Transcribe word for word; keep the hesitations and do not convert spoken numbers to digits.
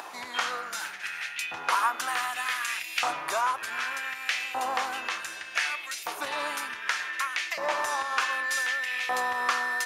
I'm glad I forgot everything I ever learned.